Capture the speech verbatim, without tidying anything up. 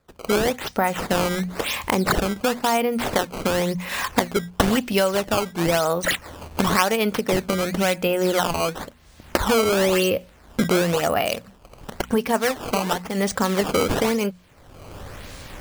clear expression, and simplified instruction of the deep yogic ideals and how to integrate them into our daily lives totally blew me away. We cover so much in this conversation,